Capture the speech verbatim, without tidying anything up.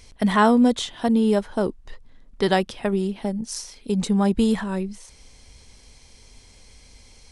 And how much honey of hope did I carry hence into my beehives?